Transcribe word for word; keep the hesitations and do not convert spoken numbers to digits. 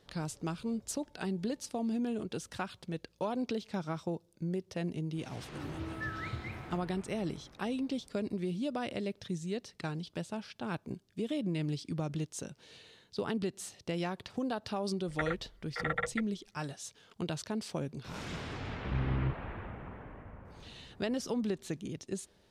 Podcast machen, zuckt ein Blitz vom Himmel und es kracht mit ordentlich Karacho mitten in die Aufnahme. Aber ganz ehrlich, eigentlich könnten wir hierbei elektrisiert gar nicht besser starten. Wir reden nämlich über Blitze. So ein Blitz, der jagt hunderttausende Volt durch so ziemlich alles. Und das kann Folgen haben. Wenn es um Blitze geht, ist